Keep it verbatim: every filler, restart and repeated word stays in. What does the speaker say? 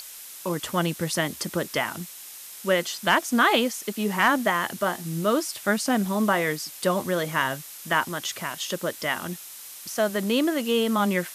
or twenty percent to put down, which that's nice if you have that, but most first-time homebuyers don't really have that much cash to put down. So the name of the game on your